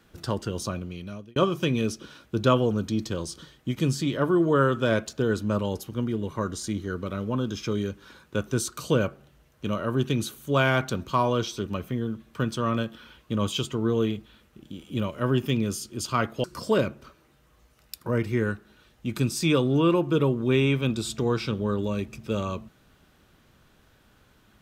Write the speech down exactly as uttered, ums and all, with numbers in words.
a telltale sign to me. Now, the other thing is the devil in the details. You can see everywhere that there is metal. It's going to be a little hard to see here, but I wanted to show you that this clip, you know, everything's flat and polished. There's my fingerprints are on it. You know, it's just a really, you know, everything is, is high quality. Clip right here, you can see a little bit of wave and distortion where like the